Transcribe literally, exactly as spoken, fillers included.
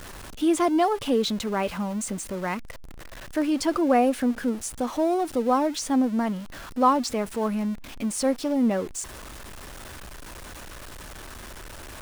He has had no occasion to write home since the wreck, for he took away from Coutts the whole of the large sum of money lodged there for him in circular notes,